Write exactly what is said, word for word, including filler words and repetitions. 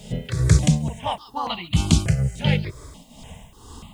Top quality. Type